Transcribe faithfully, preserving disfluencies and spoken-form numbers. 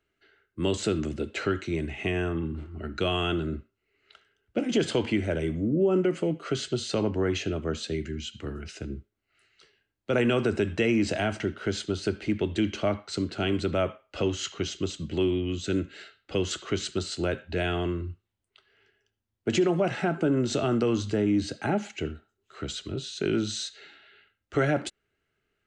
Most of the turkey and ham are gone, and but I just hope you had a wonderful Christmas celebration of our Savior's birth. And but I know that the days after Christmas that people do talk sometimes about post-Christmas blues and post-Christmas letdown. But you know what happens on those days after Christmas is perhaps